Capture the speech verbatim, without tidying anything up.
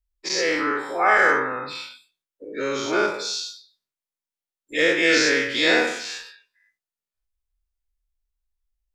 a requirement that goes with us. It is a gift